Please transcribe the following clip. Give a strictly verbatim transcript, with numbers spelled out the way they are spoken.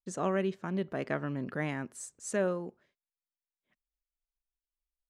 is already funded by government grants. So